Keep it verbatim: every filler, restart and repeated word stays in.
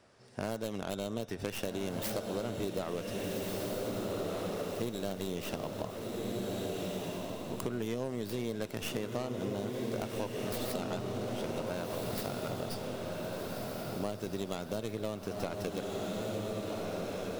هذا من علامات فشله مستقبلا في دعوته إلا إن شاء الله. كل يوم يزين لك الشيطان أن تأخر نصف ساعة عشر دقائق ساعة بس، وما تدري بعد ذلك إلا وأنت تعتذر.